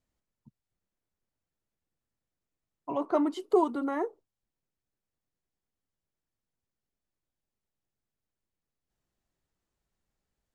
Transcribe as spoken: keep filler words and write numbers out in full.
Colocamos de tudo, né?